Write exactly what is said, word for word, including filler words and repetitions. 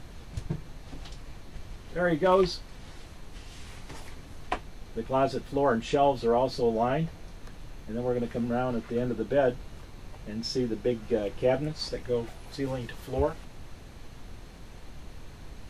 There he goes. The closet floor and shelves are also aligned. And then we're going to come around at the end of the bed and see the big uh, cabinets that go ceiling to floor.